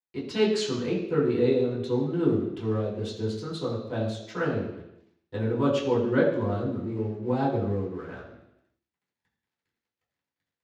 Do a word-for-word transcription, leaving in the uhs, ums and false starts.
It takes from eight thirty a m until noon to ride this distance on a fast train, and in a much more direct line than the old wagon road ran.